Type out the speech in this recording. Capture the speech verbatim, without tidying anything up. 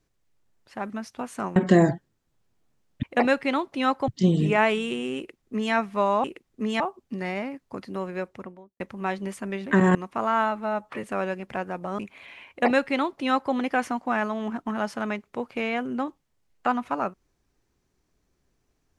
sabe? Uma situação. Ah, tá. Eu meio que não tinha como. E Entendi. aí, minha avó, minha avó, né, continuou vivendo por um bom tempo, mas nessa mesma Ah, não falava, precisava de alguém para dar banho. Eu meio que não tinha uma comunicação com ela, um, um relacionamento, porque ela não, ela não falava.